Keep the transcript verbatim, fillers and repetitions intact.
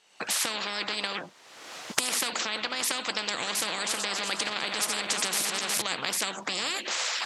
so hard to, you know, be so kind to myself, but then there also are some days where I'm like, you know what, I just need to just, just let myself be.